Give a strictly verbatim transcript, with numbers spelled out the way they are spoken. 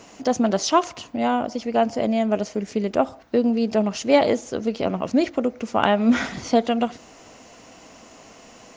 dass man das schafft, ja, sich vegan zu ernähren, weil das für viele doch irgendwie doch noch schwer ist, wirklich auch noch auf Milchprodukte vor allem. Es fällt dann doch